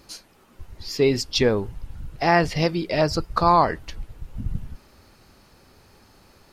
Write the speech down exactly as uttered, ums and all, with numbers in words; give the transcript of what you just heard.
says Joe, "as heavy as a cart."